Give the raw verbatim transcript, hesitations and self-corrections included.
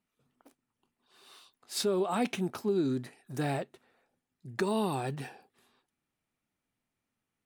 So I conclude that God